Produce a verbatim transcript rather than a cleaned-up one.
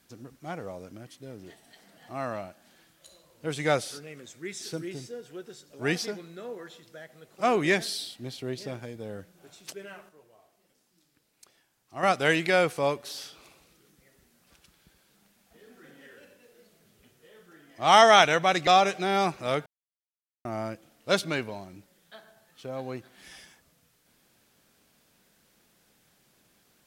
Doesn't matter all that much, does it? All right. There's you guys. Her name is Risa. Risa's with us. A lot Risa? of people know her. She's back in the corner. Oh, yes. Miss Risa. Yeah. Hey there. But she's been out for a while. All right. There you go, folks. Every year. Every year. All right. Everybody got it now? Okay. All right. Let's move on. Shall we?